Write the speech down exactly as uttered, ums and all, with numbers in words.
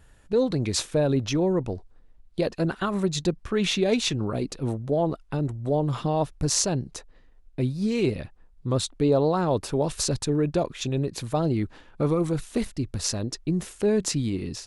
Building is fairly durable, yet an average depreciation rate of one and one half percent a year must be allowed to offset a reduction in its value of over fifty percent in thirty years.